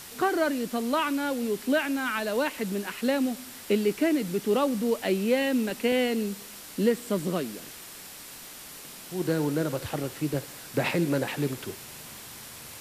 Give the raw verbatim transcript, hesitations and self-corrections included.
قرر يطلعنا ويطلعنا على واحد من أحلامه اللي كانت بتراوده أيام ما كان لسه صغير. هو ده واللي أنا بتحرك فيه ده ده حلم أنا حلمته.